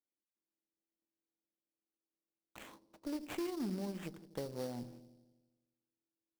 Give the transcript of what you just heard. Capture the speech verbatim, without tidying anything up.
включи музик тв